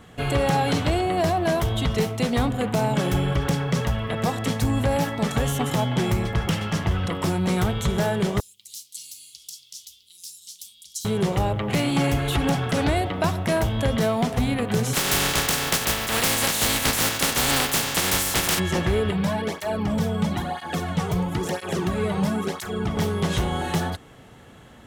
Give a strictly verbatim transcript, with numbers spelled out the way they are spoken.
T'es arrivé alors, tu t'étais bien préparé. La porte est ouverte, entrer sans frapper. T'en connais un qui va le il aura payé, tu le connais par cœur, t'as bien rempli le dossier. Pour les archives, une photo d'identité. Vous avez le mal d'amour, on vous a joué un mauvais tour.